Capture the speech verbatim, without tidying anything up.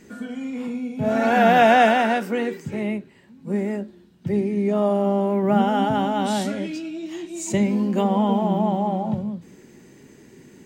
Everything will be alright. Sing on.